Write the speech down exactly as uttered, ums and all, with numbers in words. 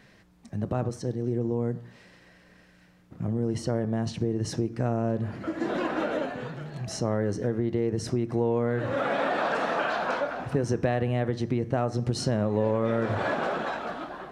And the Bible study leader, Lord, I'm really sorry I masturbated this week, God. I'm sorry it was every day this week, Lord. It feels like batting average would be a thousand percent, Lord.